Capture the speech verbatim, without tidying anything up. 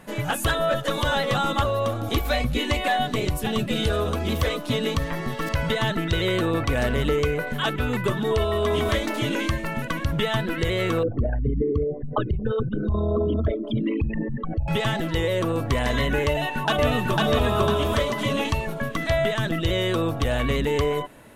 Asampa wayama ifenkili kane tulingiyo ifenkili bianule o bianele adugomo ifenkili bianule o bianele odino bimo ifenkili bianule o bianele adugomo ifenkili bianule o bianele